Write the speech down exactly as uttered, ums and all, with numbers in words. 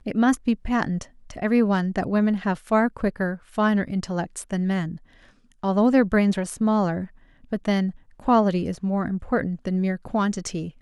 It must be patent to everyone that women have far quicker, finer intellects than men, although their brains are smaller, but then quality is more important than mere quantity.